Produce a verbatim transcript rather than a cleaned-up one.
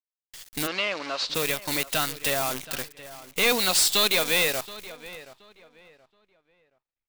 Non è una storia come tante altre, è una storia vera.